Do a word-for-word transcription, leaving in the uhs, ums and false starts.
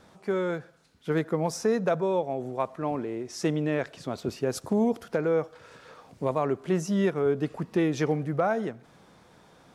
Que je vais commencer d'abord en vous rappelant les séminaires qui sont associés à ce cours. Tout à l'heure, on va avoir le plaisir d'écouter Jérôme Dubail,